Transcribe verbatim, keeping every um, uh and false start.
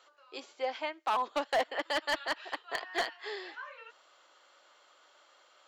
Is your hand powered?